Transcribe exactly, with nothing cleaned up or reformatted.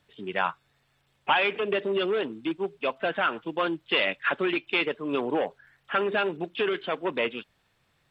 있습니다. 바이든 대통령은 미국 역사상 두 번째 가톨릭계 대통령으로 항상 묵주를 차고 매주